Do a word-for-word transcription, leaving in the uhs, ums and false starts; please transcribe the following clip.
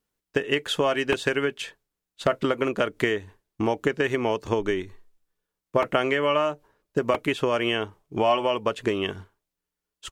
ਤੇ ਇੱਕ ਸਵਾਰੀ ਦੇ ਸਿਰ ਵਿੱਚ ਸੱਟ ਲੱਗਣ ਕਰਕੇ ਮੌਕੇ 'ਤੇ ਹੀ ਮੌਤ ਹੋ ਗਈ, ਪਰ ਟਾਂਗੇ ਵਾਲਾ ਤੇ ਬਾਕੀ ਸਵਾਰੀਆਂ ਵਾਲ-ਵਾਲ ਬਚ ਗਈਆਂ।